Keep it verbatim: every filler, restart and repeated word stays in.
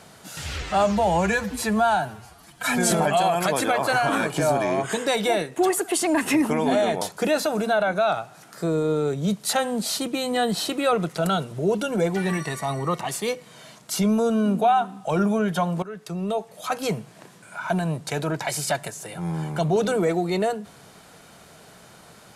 아, 뭐 어렵지만 같이 그, 발전하는 어, 같이 거죠. 발전하는 거죠. 기술이. 근데 이게 보이스피싱 같은 그런 거죠. 네, 뭐. 그래서 우리나라가 그 이천십이 년 십이월부터는 모든 외국인을 대상으로 다시 지문과 얼굴 정보를 등록 확인하는 제도를 다시 시작했어요. 음. 그러니까 모든 외국인은